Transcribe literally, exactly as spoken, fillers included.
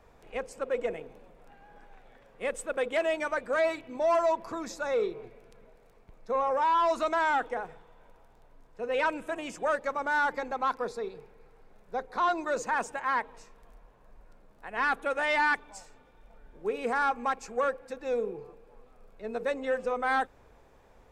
It's the beginning. It's the beginning of a great moral crusade to arouse America to the unfinished work of American democracy. The Congress has to act. And after they act, we have much work to do in the vineyards of America.